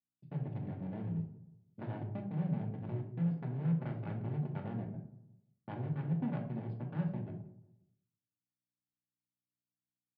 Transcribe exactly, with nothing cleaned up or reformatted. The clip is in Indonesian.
Berarti dia nge-trigger semua perasaan kamu ke pangeran kan? Karena kamu tuh nggak punya ekspektasi tuh.